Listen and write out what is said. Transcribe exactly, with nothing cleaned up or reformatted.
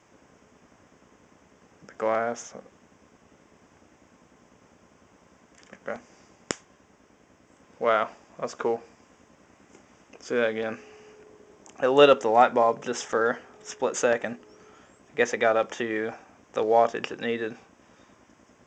the glass. Okay. Wow, that's cool. See that again. It lit up the light bulb just for a split second. I guess it got up to the wattage it needed.